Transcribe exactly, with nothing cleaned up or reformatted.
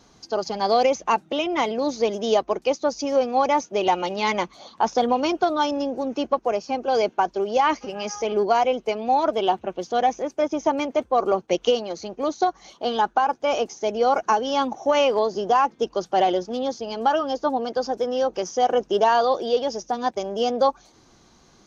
extorsionadores a plena luz del día, porque esto ha sido en horas de la mañana. Hasta el momento no hay ningún tipo, por ejemplo, de patrullaje en este lugar. El temor de las profesoras es precisamente por los pequeños. Incluso en la parte exterior habían juegos didácticos para los niños, sin embargo, en estos momentos ha tenido que ser retirado y ellos están atendiendo